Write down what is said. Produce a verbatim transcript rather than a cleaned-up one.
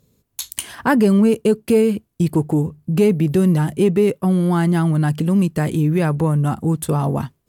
A ga-enwe oke ikuku ga-ebido na ebe ọwụwa anyanwụ na kilomita iri abụọ na otu awa.